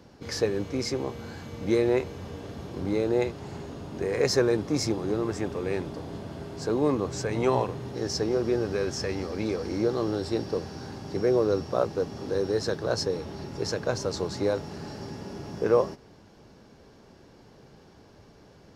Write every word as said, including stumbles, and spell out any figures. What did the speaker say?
Excelentísimo, viene, viene de excelentísimo, yo no me siento lento. Segundo, Señor, el Señor viene del señorío y yo no me siento que vengo del parte de, de esa clase, de esa casta social, pero